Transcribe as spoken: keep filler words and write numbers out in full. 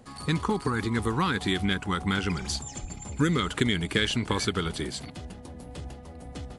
incorporating a variety of network measurements, remote communication possibilities,